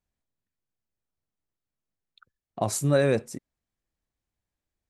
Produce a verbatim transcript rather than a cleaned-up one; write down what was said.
Aslında evet.